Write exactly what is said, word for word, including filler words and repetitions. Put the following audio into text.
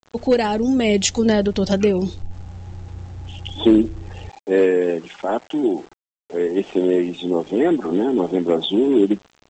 procurar um médico, né, doutor Tadeu? Sim, é, de fato, é, esse mês de novembro, né, Novembro Azul, ele